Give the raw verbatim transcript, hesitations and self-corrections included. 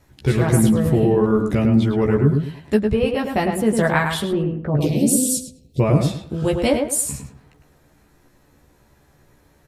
They're looking for guns or whatever. The big offenses are actually glass, glass, whippets,